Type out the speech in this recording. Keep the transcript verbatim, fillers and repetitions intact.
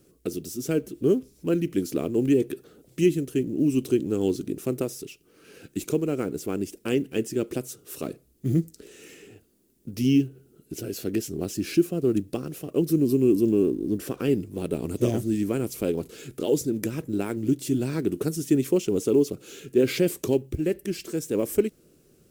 Also das ist halt, ne, mein Lieblingsladen um die Ecke. Bierchen trinken, Uso trinken, nach Hause gehen. Fantastisch. Ich komme da rein. Es war nicht ein einziger Platz frei. Mhm. Die, jetzt habe ich es vergessen, war es die Schifffahrt oder die Bahnfahrt? Irgend so, eine, so, eine, so, eine, so ein Verein war da und hat ja. da offensichtlich die Weihnachtsfeier gemacht. Draußen im Garten lagen Lütje Lage. Du kannst es dir nicht vorstellen, was da los war. Der Chef komplett gestresst. Der war völlig...